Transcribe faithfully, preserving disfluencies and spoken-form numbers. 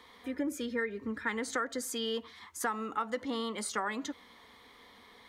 You can see here, you can kind of start to see some of the paint is starting to